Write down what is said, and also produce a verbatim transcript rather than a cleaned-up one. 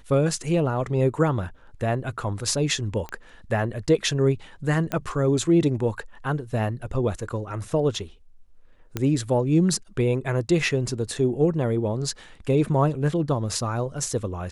First he allowed me a grammar, then a conversation book, then a dictionary, then a prose reading book, and then a poetical anthology. These volumes, being an addition to the two ordinary ones, gave my little domicile a civilized